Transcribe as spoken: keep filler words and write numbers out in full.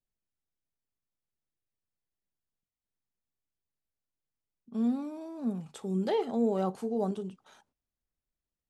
음, 좋은데? 어, 야, 그거 완전,